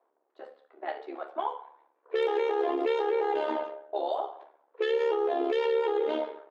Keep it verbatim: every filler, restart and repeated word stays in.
Just compare the two once more. Or